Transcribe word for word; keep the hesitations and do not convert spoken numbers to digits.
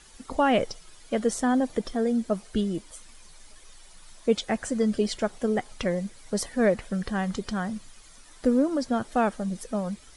quiet, yet the sound of the telling of beads, which accidentally struck the lectern, was heard from time to time. The room was not far from his own,